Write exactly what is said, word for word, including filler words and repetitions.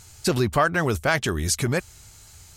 Simply partner with factories commit.